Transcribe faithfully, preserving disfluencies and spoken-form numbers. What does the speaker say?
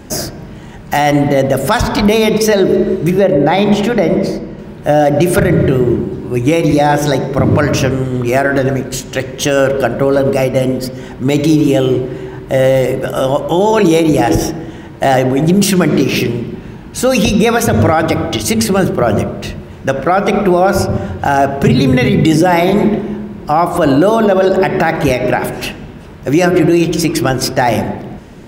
And uh, the first day itself, we were nine students, uh, different uh, areas like propulsion, aerodynamic structure, control and guidance, material, uh, all areas, uh, instrumentation. So he gave us a project, six months project. The project was a preliminary design of a low-level attack aircraft. We have to do it six months time.